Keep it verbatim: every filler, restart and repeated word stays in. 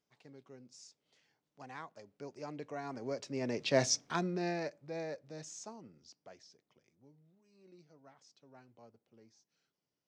immigrants went out, they built the underground, they worked in the N H S, and their, their, their sons, basically, were really harassed, harangued by the police,